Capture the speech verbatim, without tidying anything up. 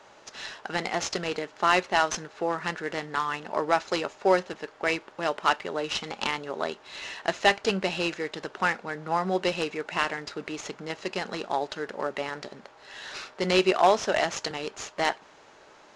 of an estimated five thousand four hundred nine, or roughly a fourth of the gray whale population annually, affecting behavior to the point where normal behavior patterns would be significantly altered or abandoned. The Navy also estimates that